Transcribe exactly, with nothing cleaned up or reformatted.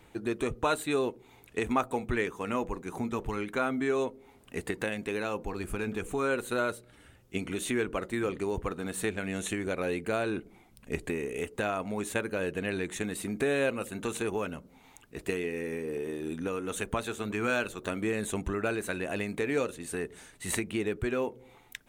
De tu espacio es más complejo, ¿no? Porque Juntos por el Cambio este, está integrado por diferentes fuerzas, inclusive el partido al que vos pertenecés, la Unión Cívica Radical, este, está muy cerca de tener elecciones internas, entonces, bueno, este, lo, los espacios son diversos también, son plurales al, al interior, si se, si se quiere, pero